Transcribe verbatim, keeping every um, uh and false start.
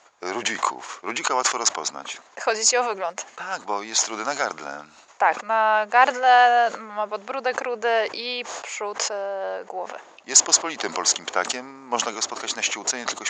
rudzików. Rudzika łatwo rozpoznać. Chodzi ci o wygląd? Tak, bo jest rudy na gardle. Tak, na gardle ma podbródek rudy i przód e, głowy. Jest pospolitym polskim ptakiem. Można go spotkać na ściółce, nie tylko